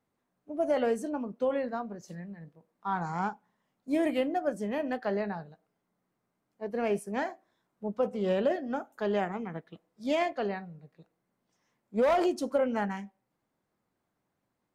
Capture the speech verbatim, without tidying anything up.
முப்பத்தேழு வயசுல நமக்கு தொழில் தான் பிரச்சனைன்னு நினைப்போம். ஆனால் இவருக்கு என்ன பிரச்சனைனா இன்னும் கல்யாணம் ஆகலை. எத்தனை வயசுங்க? முப்பத்தி ஏழு. இன்னும் கல்யாணம் நடக்கல. ஏன் கல்யாணம் நடக்கல? யோகி சுக்கிரன் தானே.